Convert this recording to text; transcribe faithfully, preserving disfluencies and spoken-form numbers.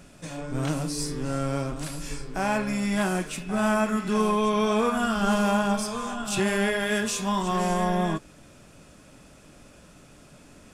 بس علی اکبر دور از چشمان